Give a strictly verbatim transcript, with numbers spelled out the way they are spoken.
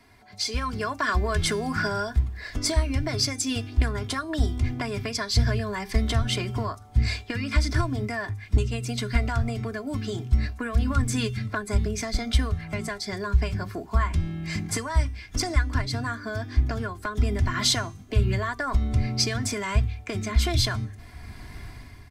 使用有把握储物盒，虽然原本设计用来装米，但也非常适合用来分装水果。由于它是透明的，你可以清楚看到内部的物品，不容易忘记放在冰箱深处而造成浪费和腐坏。此外，这两款收纳盒都有方便的把手，便于拉动，使用起来更加顺手。